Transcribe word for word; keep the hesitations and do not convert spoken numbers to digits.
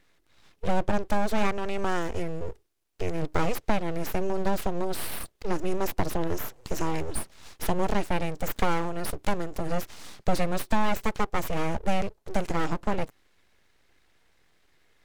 Yo de pronto soy anónima en, en el país, pero en este mundo somos las mismas personas que sabemos. Somos referentes cada uno en su tema. Entonces, pues vemos toda esta capacidad del, del trabajo colectivo.